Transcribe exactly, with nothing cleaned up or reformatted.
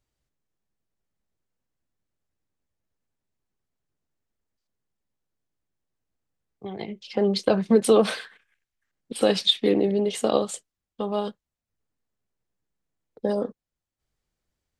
Nee, ich kenne mich, glaube ich, mit so mit solchen Spielen irgendwie nicht so aus. Aber ja.